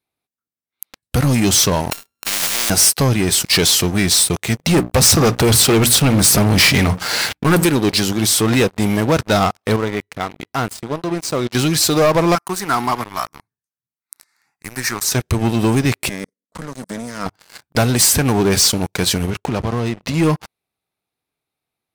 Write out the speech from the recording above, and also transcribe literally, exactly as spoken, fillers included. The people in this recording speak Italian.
Però io so, nella storia è successo questo, che Dio è passato attraverso le persone che mi stanno vicino. Non è venuto Gesù Cristo lì a dirmi guarda è ora che cambi, anzi quando pensavo che Gesù Cristo doveva parlare così non mi ha parlato. E invece ho sempre potuto vedere che quello che veniva dall'esterno poteva essere un'occasione, per cui la parola di Dio